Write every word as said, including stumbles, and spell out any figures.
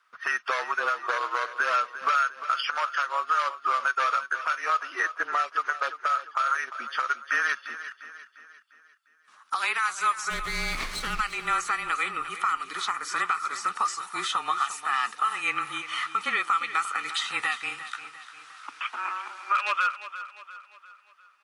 سید داوود رضازاده است و از شما تقاضا عاجزانه دارم به فریاد یه عده مردم بدبخت فقیر بیچاره برسید. آقای رزاق‌زاده، شنوندگان نازنین، آقای نوحی فرماندار شهرستان بهارستان پاسخگوی شما هستند. آقای نوحی ممکن بفرمایید مسئله چیه دقیق؟